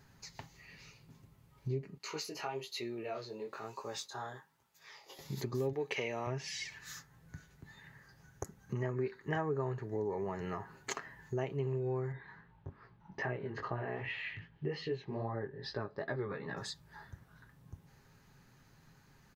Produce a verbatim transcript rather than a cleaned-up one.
New Twisted Times two, that was a new conquest time. The Global Chaos. Now we now we're going to World War One now. Lightning War, Titans Clash. This is more stuff that everybody knows.